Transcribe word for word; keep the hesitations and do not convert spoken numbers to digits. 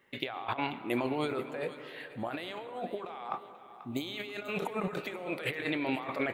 ಅಹಂ ನಿಮಗೂ ಇರುತ್ತೆ, ಮನೆಯವರು ಕೂಡ ನೀವೇನಂದ್ಕೊಂಡು ಬಿಡ್ತೀರೋ ಅಂತ ಹೇಳಿ ನಿಮ್ಮ ಮಾತನ್ನ